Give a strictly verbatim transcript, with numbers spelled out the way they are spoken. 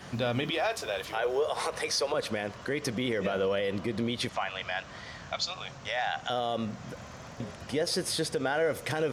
And uh, maybe add to that if you want. I will. Oh, thanks so much, man. Great to be here, yeah. by the way, and good to meet you finally, man. Absolutely. Yeah. Um, I guess it's just a matter of kind of